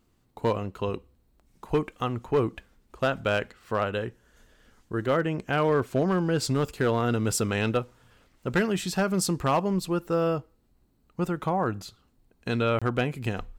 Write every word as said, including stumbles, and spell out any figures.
quote unquote, quote unquote, clapback Friday regarding our former Miss North Carolina, Miss Amanda. Apparently she's having some problems with uh with her cards and uh, her bank account.